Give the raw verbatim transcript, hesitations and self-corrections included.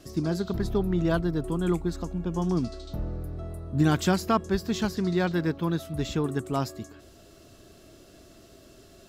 estimează că peste o miliarde de tone locuiesc acum pe pământ. Din aceasta, peste șase miliarde de tone sunt deșeuri de plastic.